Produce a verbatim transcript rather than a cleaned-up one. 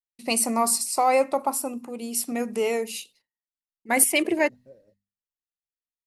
pensa: "Nossa, só eu tô passando por isso, meu Deus". Mas sempre vai